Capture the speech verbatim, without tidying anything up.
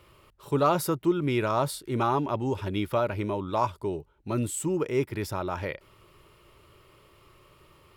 خُلاصۃُ المیراث امام ابو حنیفہ رحمہ اللہ کو منسوب ایک رسالہ ہے۔